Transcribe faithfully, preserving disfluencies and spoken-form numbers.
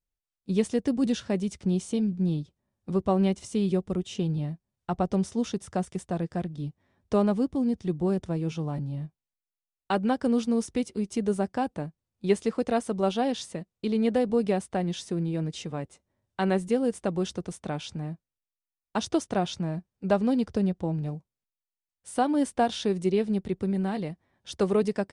Если ты будешь ходить к ней семь дней, выполнять все ее поручения, а потом слушать сказки старой корги, то она выполнит любое твое желание. Однако нужно успеть уйти до заката. Если хоть раз облажаешься или, не дай боги, останешься у нее ночевать, она сделает с тобой что-то страшное. А что страшное, давно никто не помнил. Самые старшие в деревне припоминали, что вроде как